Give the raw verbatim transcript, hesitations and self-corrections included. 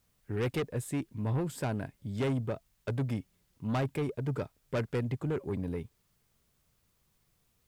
Racket ꯑꯁꯤ ꯃꯍꯧꯁꯥꯅ ꯌꯩꯕ ꯑꯗꯨꯒꯤ ꯃꯥꯏꯀꯩ ꯑꯗꯨꯒ ꯄꯔꯄꯦꯟꯗꯤꯀꯨꯂꯔ ꯑꯣꯏꯅ ꯂꯩ꯫